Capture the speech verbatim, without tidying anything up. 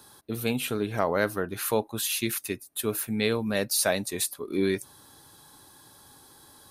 Eventually, however, the focus shifted to a female mad scientist with